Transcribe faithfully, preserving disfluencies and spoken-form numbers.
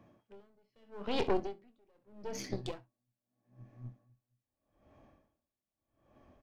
l'un des favoris au début de la Bundesliga.